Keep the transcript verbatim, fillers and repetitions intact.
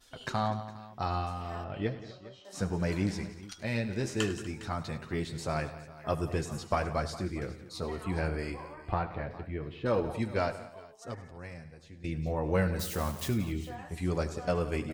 Comp, uh, yeah, simple made easy. And this is the content creation side of the business, By to By Studio. So if you have a podcast, if you have a show, if you've got some brand that you need more awareness drawn to you, if you would like to elevate